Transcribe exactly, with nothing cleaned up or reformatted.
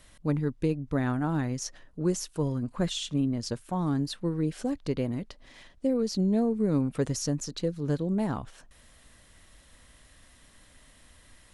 when her big brown eyes, wistful and questioning as a fawn's, were reflected in it, there was no room for the sensitive little mouth.